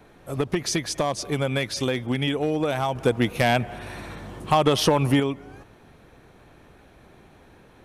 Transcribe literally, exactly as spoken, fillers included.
The Pick Six starts in the next leg. We need all the help that we can. How does Sean Veal